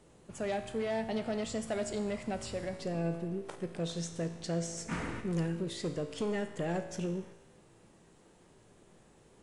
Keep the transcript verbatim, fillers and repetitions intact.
co ja czuję, a niekoniecznie stawiać innych nad siebie. Chciałabym wykorzystać czas na pójście do kina, teatru.